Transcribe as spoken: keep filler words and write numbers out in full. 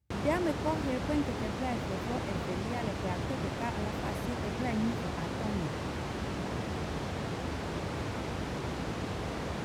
Deamekɔxlẽ ƒe ŋkeke blaeve vɔ evelia le ƒe akpe ɖeka alafa asieke kple blaenyi vɔ atɔ̃ me.